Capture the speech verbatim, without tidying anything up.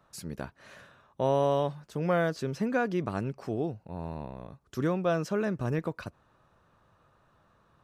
좋습니다. 어, 정말 지금 생각이 많고, 어, 두려움 반 설렘 반일 것 같,